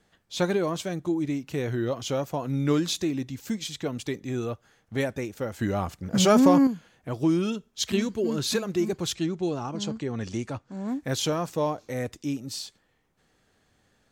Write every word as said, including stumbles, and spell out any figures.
så kan det også være en god idé, kan jeg høre, at sørge for at nulstille de fysiske omstændigheder hver dag før fyreaften. At sørge for at rydde skrivebordet, selvom det ikke er på skrivebordet, arbejdsopgaverne ligger. At sørge for, at ens